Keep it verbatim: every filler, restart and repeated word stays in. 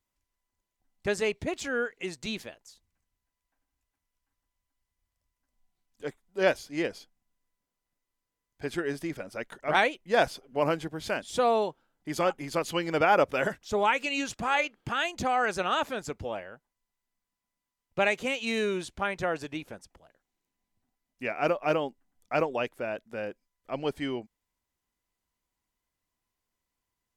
Because a pitcher is defense. Uh, yes, he is. Pitcher is defense. I, I, right? Yes, one hundred percent. So he's not he's not swinging the bat up there. So I can use pine, pine tar as an offensive player, but I can't use pine tar as a defensive player. Yeah, I don't I don't I don't like that that I'm with you.